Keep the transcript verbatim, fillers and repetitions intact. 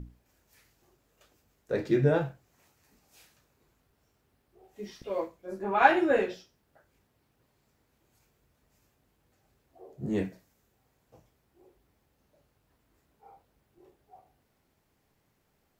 Таки да. Ты что, разговариваешь? Нет.